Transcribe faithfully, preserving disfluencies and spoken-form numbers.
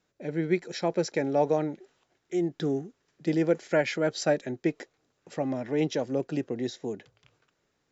Every week shoppers can log on into Delivered Fresh website and pick from a range of locally produced food.